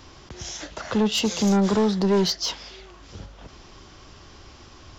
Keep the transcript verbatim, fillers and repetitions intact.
включи киногруз двести